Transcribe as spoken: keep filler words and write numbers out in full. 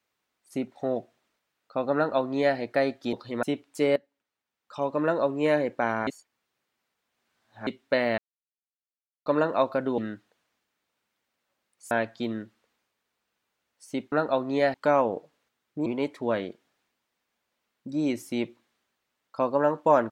สิบหกเขากำลังเอาเหยื่อให้ไก่กินสิบเจ็ดเขากำลังเอาเหยื่อให้ปลาสิบแปดกำลังเอากระดูกมากินสิบกำลังเอาเหยื่อเก้ามีอยู่ในถ้วยยี่สิบเขากำลังป้อน